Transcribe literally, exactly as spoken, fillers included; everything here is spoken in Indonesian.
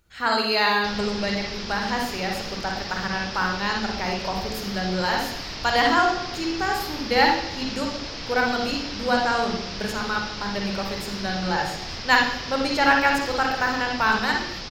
hal yang belum banyak dibahas ya seputar ketahanan pangan terkait covid sembilan belas. Padahal kita sudah hidup kurang lebih dua tahun bersama pandemi covid sembilan belas. Nah, membicarakan seputar ketahanan pangan